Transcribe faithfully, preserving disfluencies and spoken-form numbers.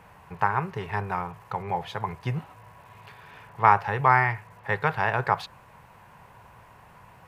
tám thì hai n cộng một sẽ bằng chín. Và thể ba thì có thể ở cặp